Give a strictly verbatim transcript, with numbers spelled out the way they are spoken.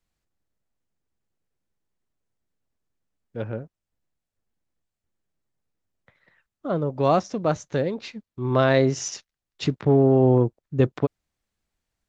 Aham. Mano, eu gosto bastante, mas, tipo, depois.